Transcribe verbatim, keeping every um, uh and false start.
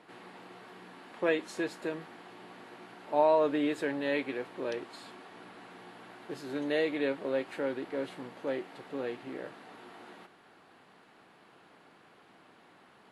plate system. All of these are negative plates. This is a negative electrode that goes from plate to plate here.